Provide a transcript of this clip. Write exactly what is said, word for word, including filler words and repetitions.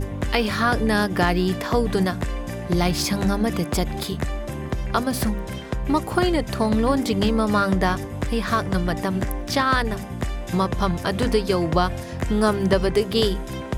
ꯑꯩꯍꯥꯛꯅ ꯒꯥꯔꯤ ꯊꯧꯗꯨꯅ ꯂꯥꯏꯁꯪ ꯑꯃꯗ ꯆꯠꯈꯤ ꯑꯃꯁꯨꯡ ꯃꯈꯣꯏꯅ ꯊꯣꯡ ꯂꯣꯟꯗ꯭ꯔꯤꯉꯩ ꯃꯃꯥꯡꯗ ꯑꯩꯍꯥꯛꯅ ꯃꯇꯝ ꯆꯥꯅ ꯃꯐꯝ ꯑꯗꯨꯗ ꯌꯧꯕ ꯉꯝꯗꯕꯗꯒꯤ